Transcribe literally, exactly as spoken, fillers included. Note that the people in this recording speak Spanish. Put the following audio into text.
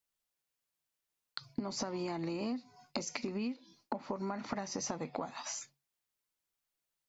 No sabía leer, escribir o formar frases adecuadas.